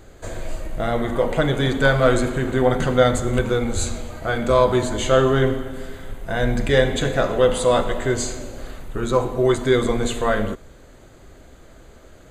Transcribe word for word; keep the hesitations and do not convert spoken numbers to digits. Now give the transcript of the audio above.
Uh, we've got plenty of these demos if people do want to come down to the Midlands and Derby to the showroom. And again, check out the website because there is always deals on this frame.